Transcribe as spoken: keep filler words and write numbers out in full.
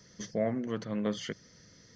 performed with hunger stricken.